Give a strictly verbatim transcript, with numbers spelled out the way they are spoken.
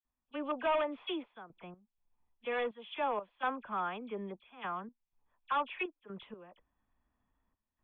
We will go and see something. There is a show of some kind in the town. I'll treat them to it.